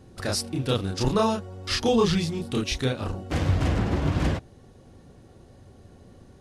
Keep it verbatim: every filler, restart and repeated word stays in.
Подкаст интернет-журнала школа жизни точка ру.